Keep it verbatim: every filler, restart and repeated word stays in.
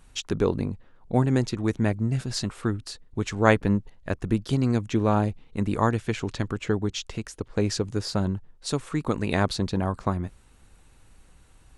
the building, ornamented with magnificent fruits, which ripen at the beginning of July in the artificial temperature which takes the place of the sun, so frequently absent in our climate.